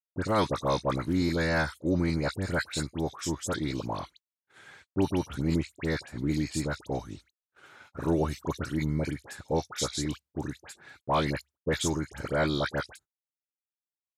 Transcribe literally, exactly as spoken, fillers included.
rautakaupan viileää kumin ja teräksen tuoksuista ilmaa. Tutut nimikkeet vilisivät ohi. Ruohikot rimmerit, oksasilppurit, painepesurit, rälläkät.